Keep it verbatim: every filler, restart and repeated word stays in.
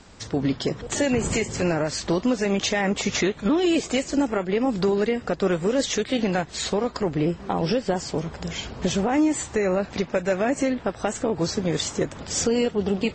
республики. Цены, естественно, растут, мы замечаем чуть-чуть. Ну и, естественно, проблема в долларе, который вырос чуть ли не на сорок рублей, а уже за сорок даже. Проживание Стелла, преподаватель Абхазского госуниверситета. Сыр, другие